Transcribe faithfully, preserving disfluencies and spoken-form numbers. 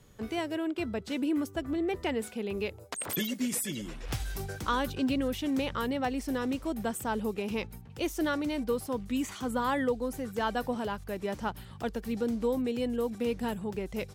अगर उनके बच्चे भी मुस्तकबिल में टेनिस खेलेंगे। बीबीसी। आज इंडियन ओशन में आने वाली सुनामी को दस साल हो गए हैं। इस सुनामी ने दो सौ बीस हजार लोगों से ज्यादा को हलाक कर दिया था और तकरीबन दो मिलियन लोग बेघर हो गए थे।